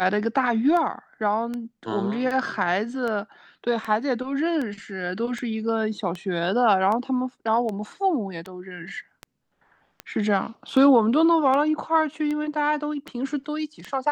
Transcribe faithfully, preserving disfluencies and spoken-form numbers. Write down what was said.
来的一个大院儿，然后我们这些孩子，对孩子也都认识，都是一个小学的，然后他们，然后我们父母也都认识，是这样，所以我们都能玩到一块儿去，因为大家都平时都一起上下